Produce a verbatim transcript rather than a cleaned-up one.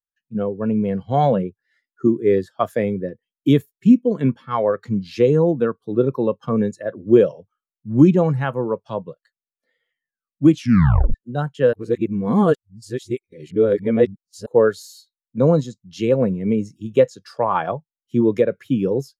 you know, Running Man Hawley, who is huffing that if people in power can jail their political opponents at will, we don't have a republic. Which not just was like, of course, no one's just jailing him. He's, he gets a trial. He will get appeals.